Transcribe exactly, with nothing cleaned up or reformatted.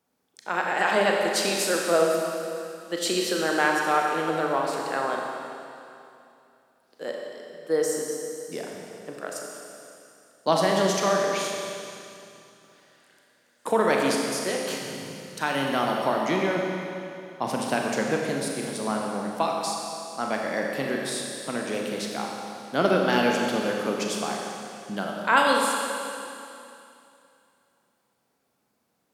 I, I have the Chiefs are both the Chiefs and their mascot and in their roster talent. Uh, this is yeah impressive. Los Angeles Chargers. Quarterback Easton Stick, tight end Donald Parham Junior, offensive tackle Trey Pipkins, defensive lineman Morgan Fox, linebacker Eric Kendricks, punter J K Scott. None of it matters until their coach is fired. None of it. I was